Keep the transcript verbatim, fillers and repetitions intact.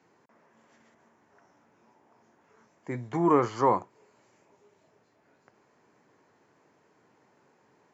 ты дура жо